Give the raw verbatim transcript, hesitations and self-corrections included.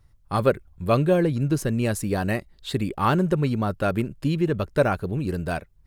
அவர் வங்காள இந்து சந்நியாசியான ஸ்ரீ ஆனந்தமயி மாதாவின் தீவிர பக்தராகவும் இருந்தார்.